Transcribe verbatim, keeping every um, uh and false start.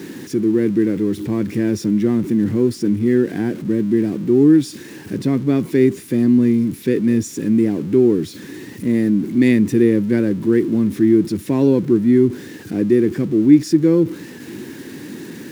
To the Redbeard Outdoors podcast. I'm Jonathan, your host, and here at Redbeard Outdoors, I talk about faith, family, fitness, and the outdoors. And man, today I've got a great one for you. It's a follow-up review I did a couple weeks ago.